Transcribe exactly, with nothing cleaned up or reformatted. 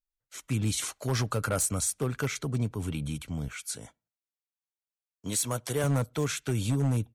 впились в кожу как раз настолько, чтобы не повредить мышцы. Несмотря на то, что юный